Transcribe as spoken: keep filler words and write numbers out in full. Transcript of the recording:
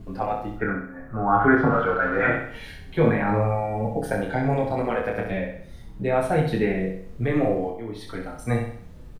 溜まっていってるんで、もう溢れそうな状態で今日ね、あのー、奥さんに買い物を頼まれてて、で朝一でメモを用意してくれたんですね。